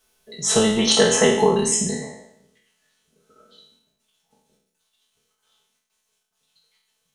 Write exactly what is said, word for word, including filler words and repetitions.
それできたら最高ですね。